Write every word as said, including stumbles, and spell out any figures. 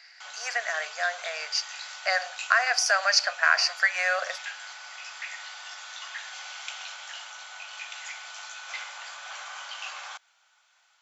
even at a young age. And I have so much compassion for you. If